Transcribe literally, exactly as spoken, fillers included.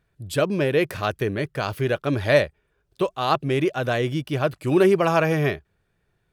جب میرے کھاتے میں کافی رقم ہے تو آپ میری ادائیگی کی حد کیوں نہیں بڑھا رہے ہیں؟